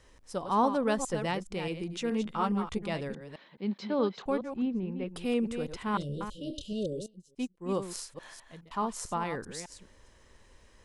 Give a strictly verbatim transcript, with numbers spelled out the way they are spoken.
So all the rest of that day they journeyed onward together, until towards evening they came to a town with high towers and steep roofs and tall spires.